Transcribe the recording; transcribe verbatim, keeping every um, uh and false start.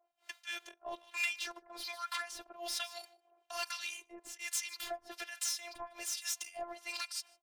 nature becomes more aggressive, but also ugly. It's it's impressive, but at the same time, it's just everything looks